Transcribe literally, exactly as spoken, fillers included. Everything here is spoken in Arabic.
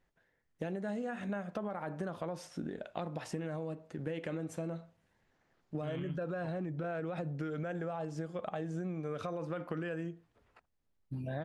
يعني ده هي احنا يعتبر عدينا خلاص اربع سنين اهوت، باقي كمان سنه وهنبدا بقى هانت بقى الواحد مال بقى، عايز يخ... عايزين نخلص بقى الكليه دي.